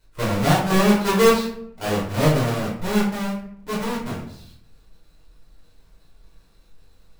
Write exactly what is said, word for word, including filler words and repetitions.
From that moment to this, I have never had anything to do with this.